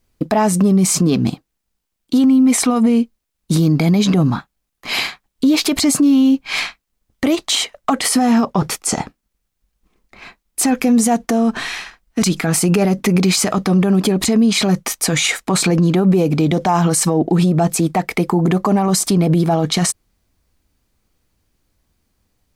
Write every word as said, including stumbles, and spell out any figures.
prázdniny s nimi. Jinými slovy, jinde než doma. Ještě přesněji, pryč od svého otce. Celkem vzato, říkal si Garrett, když se o tom donutil přemýšlet, což v poslední době, kdy dotáhl svou uhýbací taktiku k dokonalosti, nebývalo často.